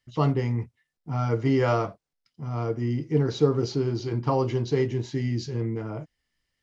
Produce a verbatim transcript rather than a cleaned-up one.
funding uh, via uh, the inter-services intelligence agencies and uh,